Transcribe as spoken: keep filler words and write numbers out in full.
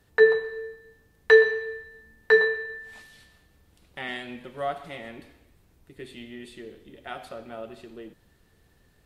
And the right hand, because you use your, your outside mallet as your lead.